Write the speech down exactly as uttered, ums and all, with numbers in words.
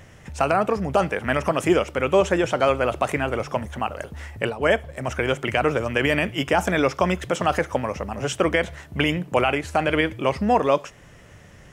Saldrán otros mutantes, menos conocidos, pero todos ellos sacados de las páginas de los cómics Marvel. En la web hemos querido explicaros de dónde vienen y qué hacen en los cómics personajes como los hermanos Strucker, Blink, Polaris, Thunderbird, los Morlocks